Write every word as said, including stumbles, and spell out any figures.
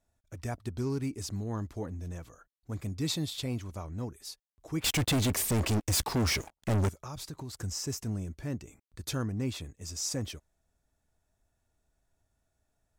Adaptability is more important than ever. When conditions change without notice, quick strategic thinking is crucial. And with obstacles consistently impending, determination is essential.